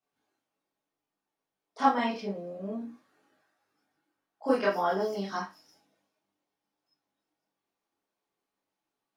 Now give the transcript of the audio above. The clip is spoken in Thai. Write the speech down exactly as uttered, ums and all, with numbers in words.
ทำไมถึงคุยกับหมอเรื่องนี้คะ